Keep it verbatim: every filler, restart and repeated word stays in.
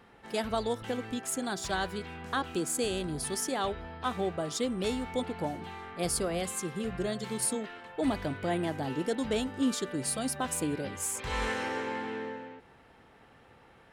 Quer valor pelo Pix na chave a p c n social arroba gmail ponto com. S O S Rio Grande do Sul, uma campanha da Liga do Bem e instituições parceiras.